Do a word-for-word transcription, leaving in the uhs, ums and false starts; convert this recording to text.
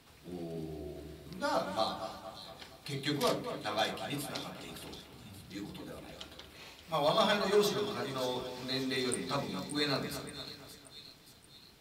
が、まあ、結局は長生きにつながっていくということではないかと。まあ、我が輩の養子のかかりの年齢より多分上なんですけど、